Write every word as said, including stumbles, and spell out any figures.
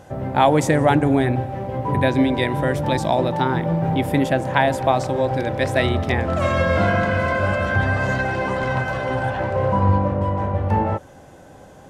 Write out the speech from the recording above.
I always say run to win. It doesn't mean getting first place all the time. You finish as high as possible to the best that you can.